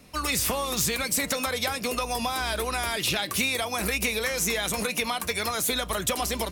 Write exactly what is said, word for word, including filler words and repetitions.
Luis Fonsi, no existe un Daddy Yankee, un Don Omar, una Shakira, un Enrique Iglesias, un Ricky Martin que no desfile por el show más importante.